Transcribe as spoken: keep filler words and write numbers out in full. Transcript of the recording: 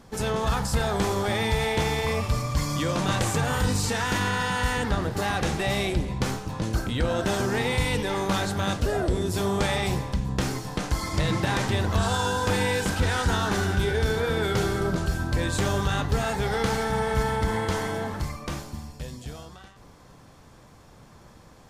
Walks away. You're my sunshine on a cloudy day. You're the rain that wash my blues away. And I can always count on you, 'cause you're my brother. And you're my